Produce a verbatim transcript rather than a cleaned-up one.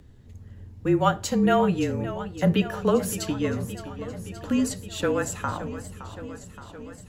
We want to know you and be close to you. Please show us how.